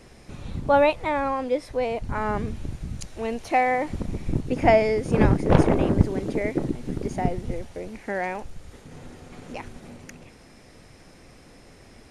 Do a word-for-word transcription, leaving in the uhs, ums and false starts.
Well, right now I'm just with um, Winter because, you know, since her name is Winter, I've decided to bring her out. Yeah.